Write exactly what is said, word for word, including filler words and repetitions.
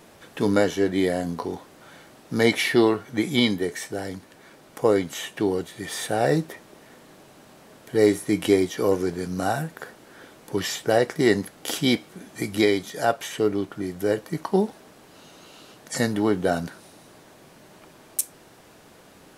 to measure the angle. Make sure the index line points towards the side. Place the gauge over the mark, push slightly and keep the gauge absolutely vertical, and we're done.